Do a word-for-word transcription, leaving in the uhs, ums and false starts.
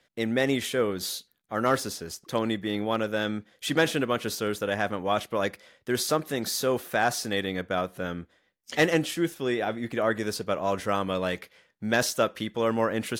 in many shows are narcissists, Tony being one of them. She mentioned a bunch of shows that I haven't watched, but like there's something so fascinating about them. And and truthfully, you could argue this about all drama, like messed up people are more interesting